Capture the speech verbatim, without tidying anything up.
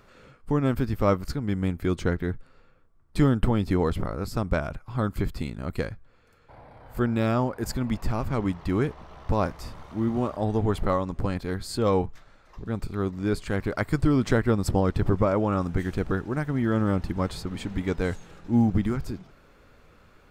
forty-nine fifty-five, it's going to be a main field tractor. two hundred twenty-two horsepower, that's not bad. one hundred fifteen, okay. For now, it's going to be tough how we do it, but we want all the horsepower on the planter, so we're going to throw this tractor. I could throw the tractor on the smaller tipper, but I want it on the bigger tipper. We're not going to be running around too much, so we should be good there. Ooh, we do have to...